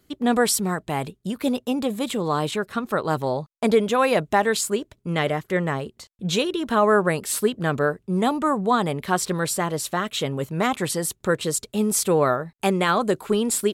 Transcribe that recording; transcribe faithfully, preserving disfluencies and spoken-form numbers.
Sleep Number Smart Bed, you can individualize your comfort level and enjoy a better sleep night after night. J D Power ranks Sleep Number number one in customer satisfaction with mattresses purchased in-store. And now the Queen Sleep